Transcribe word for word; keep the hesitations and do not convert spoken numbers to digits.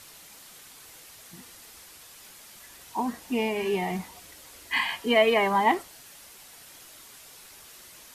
Oke, iya. Iya iya, makanya